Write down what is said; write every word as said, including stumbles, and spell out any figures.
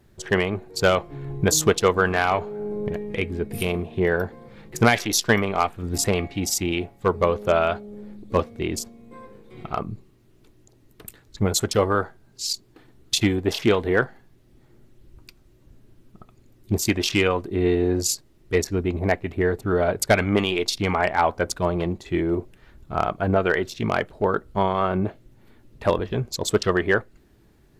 streaming. So I'm going to switch over now. I'm going to exit the game here because I'm actually streaming off of the same P C for both uh, both of these. Um, so I'm going to switch over to the shield here. You can see the shield is basically being connected here through a, it's got a mini H D M I out that's going into uh, another H D M I port on television. So I'll switch over here.